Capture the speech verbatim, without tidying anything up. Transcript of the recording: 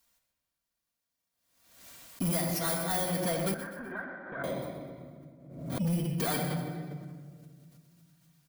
Yes, I, I understand. You, I,